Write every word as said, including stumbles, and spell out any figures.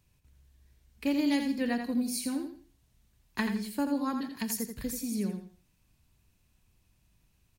Quel est l'avis de la commission ? Avis favorable à cette précision.